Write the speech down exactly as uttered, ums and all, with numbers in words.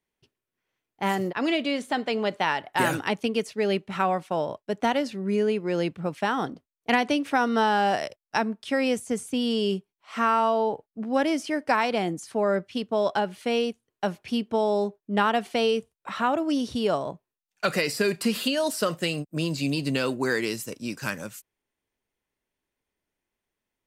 And I'm going to do something with that. Um, yeah. I think it's really powerful, but that is really, really profound. And I think from, uh, I'm curious to see how, what is your guidance for people of faith, of people not of faith? How do we heal? Okay, so to heal something means you need to know where it is that you kind of